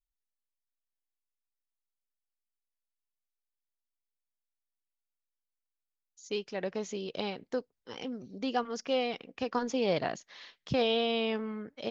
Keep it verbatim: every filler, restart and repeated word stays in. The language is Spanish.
Sí, claro que sí. Eh, tú, em, digamos que, ¿qué consideras? ¿Que